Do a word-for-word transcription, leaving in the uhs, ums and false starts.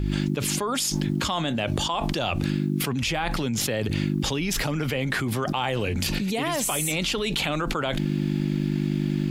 The first comment that popped up from Jacqueline said, please come to Vancouver Island. Yes. It is financially counterproductive.